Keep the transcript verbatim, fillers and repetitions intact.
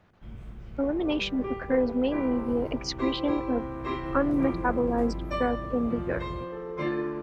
Elimination occurs mainly via excretion of unmetabolized drug in the urine.